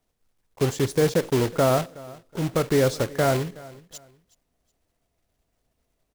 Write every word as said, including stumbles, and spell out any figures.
consisteix a col·locar un paper assecant